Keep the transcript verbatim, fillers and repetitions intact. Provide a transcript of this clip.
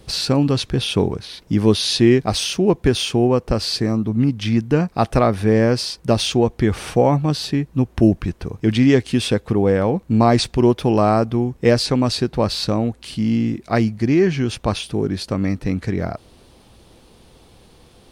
são das pessoas. E você, a sua pessoa está sendo medida através da sua performance no púlpito. Eu diria que isso é cruel, mas por outro lado, essa é uma situação que a igreja e os pastores também têm criado.